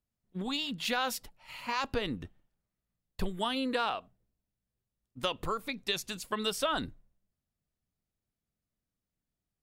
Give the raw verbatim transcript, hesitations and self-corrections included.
We just happened to wind up the perfect distance from the sun.